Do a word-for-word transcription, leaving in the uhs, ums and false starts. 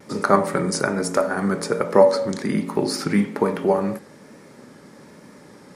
circumference and its diameter approximately equals three point one